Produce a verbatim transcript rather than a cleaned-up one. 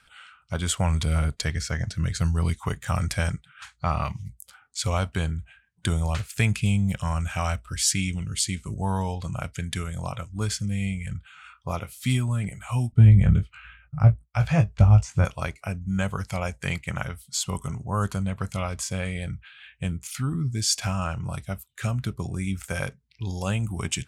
I just wanted to take a second to make some really quick content. Um, so I've been doing a lot of thinking on how I perceive and receive the world, and I've been doing a lot of listening and a lot of feeling and hoping, and if I've I've had thoughts that like I never thought I'd think, and I've spoken words I never thought I'd say, and and through this time, like I've come to believe that language